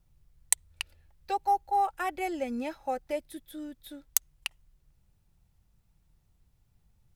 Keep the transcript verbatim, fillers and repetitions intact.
To kɔkɔ aɖe le nye xɔ te tututu.